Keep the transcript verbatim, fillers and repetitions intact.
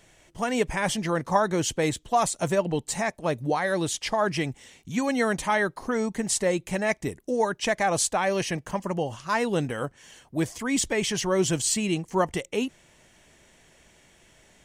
Plenty of passenger and cargo space, plus available tech like wireless charging. You and your entire crew can stay connected. Or check out a stylish and comfortable Highlander with three spacious rows of seating for up to eight